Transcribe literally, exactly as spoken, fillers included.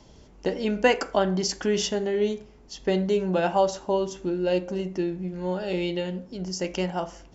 the impact on discretionary spending by households will likely to be more evident in the second half